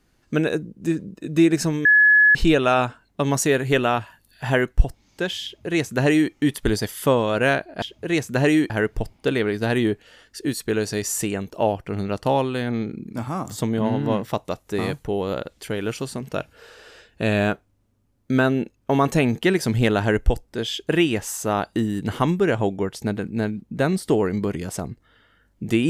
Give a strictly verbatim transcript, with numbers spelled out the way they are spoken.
Men det, det är liksom hela, om man ser hela Harry Potters resa, det här är ju utspelar sig före resa, det här är ju Harry Potter lever, det här är ju utspelar sig sent artonhundratal Aha. som jag mm. har fattat det ja. på trailers och sånt där. Eh, men om man tänker liksom hela Harry Potters resa i när han börjar Hogwarts, när, den, när den storyn börjar sen, det